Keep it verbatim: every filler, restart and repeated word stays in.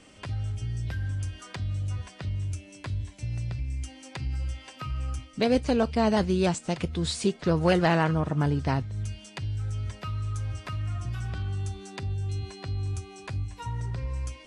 Bébetelo cada día hasta que tu ciclo vuelva a la normalidad.